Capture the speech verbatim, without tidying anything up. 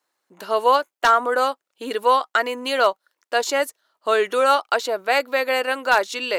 धवो, तांबडो, हिरवो आनी निळो तशेंच हळडुळो अशे वेगवेगळे रंग आशिल्ले.